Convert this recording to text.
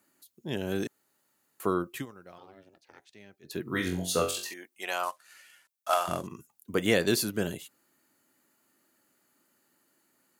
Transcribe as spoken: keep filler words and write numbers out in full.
you know, for two hundred dollars and a tax stamp, it's a reasonable substitute, you know. Um, but yeah, this has been a